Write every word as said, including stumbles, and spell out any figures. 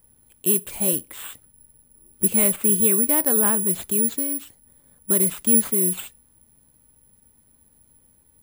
it takes. Because see here, we got a lot of excuses, but excuses